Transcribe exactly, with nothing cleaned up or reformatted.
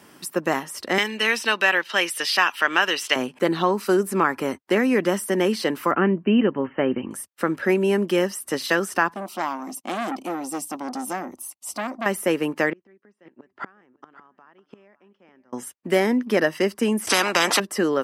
It's the best, and there's no better place to shop for Mother's Day than Whole Foods Market. They're your destination for unbeatable savings. From premium gifts to show-stopping flowers and irresistible desserts. Start by saving thirty-three percent with Prime on all body care and candles. Then get a fifteen-stem bunch of tulips